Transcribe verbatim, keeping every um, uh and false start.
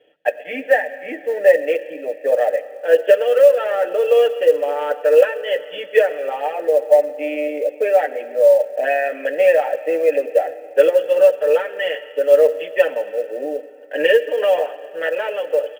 အကြီးစားကြီးဆုံးတဲ့နေတီလို့ပြောရတယ်အဲကျွန်တော်တို့ကလောလောဆယ်မှာတလနဲ့ကြီးပြတ်မလားလို့ကော်မတီအဖွဲ့ကနေပြီးတော့အဲမနေ့ကအသေးဝေးလုပ်ကြတယ်ဒါလို့ဆိုတော့တလနဲ့ကျွန်တော်တို့ကြီးပြတ်မှာမဟုတ်ဘူးအနည်းဆုံးတော့နှစ်လလောက်တော့